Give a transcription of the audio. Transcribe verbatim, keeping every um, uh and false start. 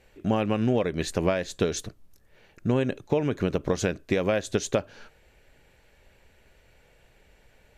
maailman nuorimmista väestöistä. Noin kolmekymmentä prosenttia väestöstä